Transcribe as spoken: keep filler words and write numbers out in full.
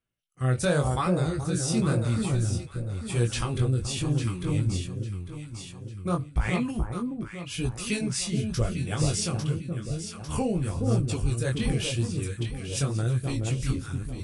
而在华南和西南地区呢，却常常的秋雨连绵。那白露是天气转凉的象征，候鸟呢就会在这个时节向南飞去避寒。